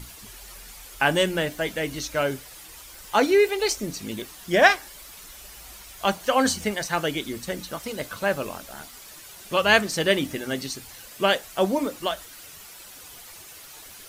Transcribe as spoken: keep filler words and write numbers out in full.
And then they, they, they just go, are you even listening to me? Go, yeah? I honestly think that's how they get your attention. I think they're clever like that. Like, they haven't said anything and they just... Like, a woman... Like,